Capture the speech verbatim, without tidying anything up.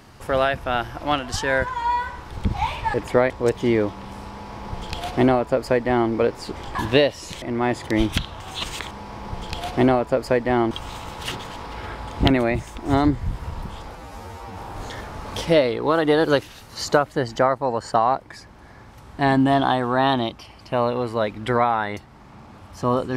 For Life, uh, I wanted to share It's Right With You. I know it's upside down, but it's this in my screen. I know it's upside down. Anyway, um... okay, what I did is I stuffed this jar full of socks, and then I ran it till it was like dry, so that there's